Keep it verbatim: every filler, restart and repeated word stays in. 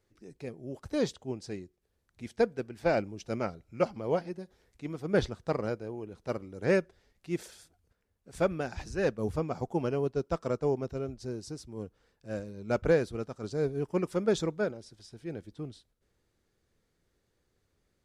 وقتاش تكون سيد؟ كيف تبدا بالفعل مجتمع لحمه واحده، كيف ما فماش الخطر هذا هو اللي اختار الارهاب، كيف فما احزاب او فما حكومه لو تقرا تو مثلا اسمه لا بريس ولا تقرا يقول لك فماش ربان في السفينه في تونس.